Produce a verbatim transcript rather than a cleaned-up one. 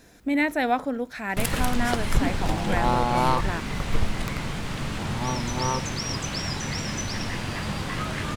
ไม่แน่ใจว่าคุณลูกค้าได้เข้าหน้าเว็บไซต์ของโรงแรมหรือเปล่า